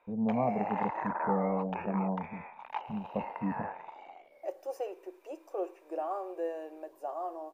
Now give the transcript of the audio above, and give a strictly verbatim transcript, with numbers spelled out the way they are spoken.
E mia madre soprattutto siamo impazzite. E tu sei il più piccolo, il più grande, il mezzano?